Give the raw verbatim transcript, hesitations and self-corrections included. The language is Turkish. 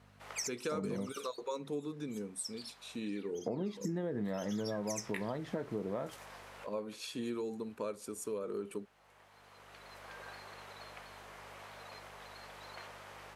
Peki abi Emre Nalbantoğlu dinliyor musun hiç? Şiir oldum. Onu hiç dinlemedim ya Emre Nalbantoğlu. Hangi şarkıları var? Abi şiir oldum parçası var öyle çok